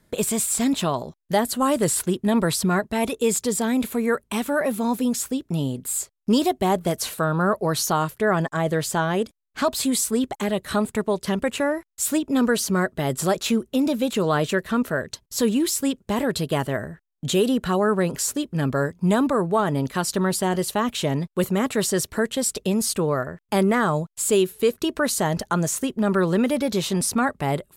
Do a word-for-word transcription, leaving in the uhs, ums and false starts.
is essential. That's why the Sleep Number Smart Bed is designed for your ever-evolving sleep needs. Need a bed that's firmer or softer on either side? Helps you sleep at a comfortable temperature? Sleep Number Smart Beds let you individualize your comfort, so you sleep better together. J D Power ranks Sleep Number number one in customer satisfaction with mattresses purchased in-store. And now, save fifty percent on the Sleep Number Limited Edition Smart Bed